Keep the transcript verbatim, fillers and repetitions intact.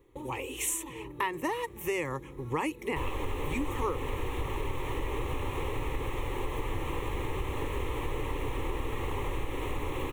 Wife. And that there, right now, you heard.